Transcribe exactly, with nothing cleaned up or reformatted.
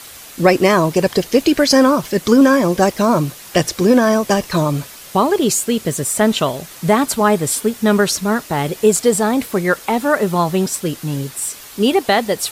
Right now, get up to fifty percent off at Blue Nile dot com. That's Blue Nile dot com. Quality sleep is essential. That's why the Sleep Number Smart Bed is designed for your ever-evolving sleep needs. Need a bed that's